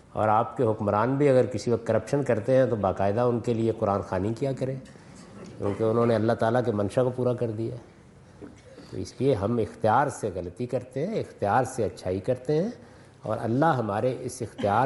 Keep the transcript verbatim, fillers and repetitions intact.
और आपके हुक्मरान भी अगर किसी वक्त करप्शन करते हैं तो बाकायदा उनके लिए कुरान ख़वानी किया करें, क्योंकि उन्होंने अल्लाह ताला के मंशा को पूरा कर दिया। तो इसलिए हम इख्तियार से गलती करते हैं, इख्तियार से अच्छाई करते हैं, और अल्लाह हमारे इस इख्तियार